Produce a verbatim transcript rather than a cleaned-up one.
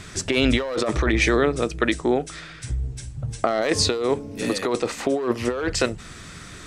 It's gained yours, I'm pretty sure. That's pretty cool. Alright, so yeah. let's go with the four verts and